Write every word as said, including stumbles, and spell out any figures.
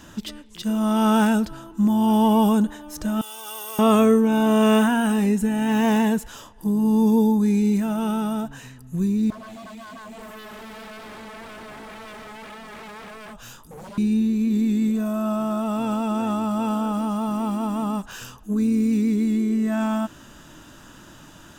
Each child morn star rises. Who we are, we we are, we are.